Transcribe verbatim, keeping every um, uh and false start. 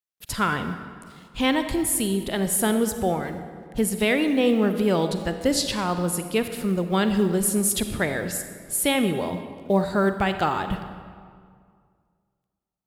time, Hannah conceived and a son was born. His very name revealed that this child was a gift from the one who listens to prayers, Samuel, or heard by God.